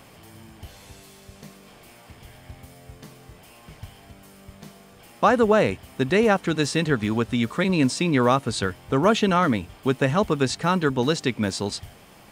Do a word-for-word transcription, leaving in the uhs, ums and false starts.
By the way, the day after this interview with the Ukrainian senior officer, the Russian army, with the help of Iskander ballistic missiles,